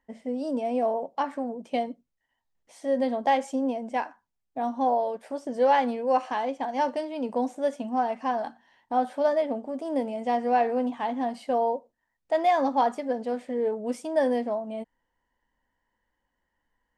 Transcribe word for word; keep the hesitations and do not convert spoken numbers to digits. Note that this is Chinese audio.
是一年有二十五天，是那种带薪年假。然后除此之外，你如果还想要根据你公司的情况来看了，然后除了那种固定的年假之外，如果你还想休，但那样的话基本就是无薪的那种年